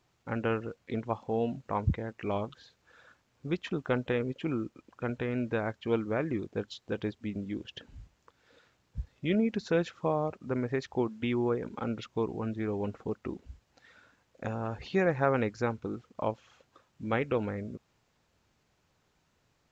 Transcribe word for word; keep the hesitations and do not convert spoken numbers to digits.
under info home Tomcat logs, which will contain which will contain the actual value that's that is being used. You need to search for the message code DOM underscore one zero one four two. Uh, here I have an example of my domain